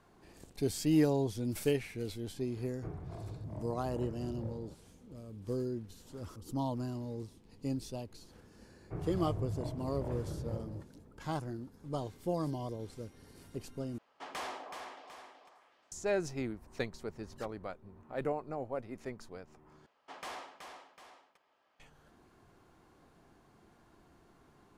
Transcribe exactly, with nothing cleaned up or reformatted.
to seals and fish, as you see here, a variety of animals, uh, birds, uh, small mammals, insects. Came up with this marvelous um, pattern, well, four models that explain. Says he thinks with his belly button. I don't know what he thinks with.